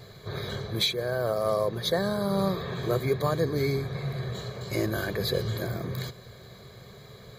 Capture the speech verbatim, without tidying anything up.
Michelle, Michelle, love you abundantly. And uh, like I said, um,